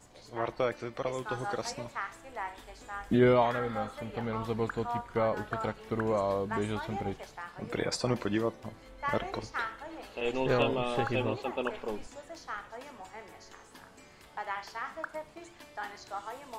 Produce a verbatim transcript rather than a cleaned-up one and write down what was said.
Marta, jak to vypadalo u toho Krasna? Jo, já nevím, já jsem tam jenom zabil toho týpka u toho traktoru a běžel jsem pryč. Dobrý, já stanu podívat na airport. Jednou jsem, jednou jsem ten offroad.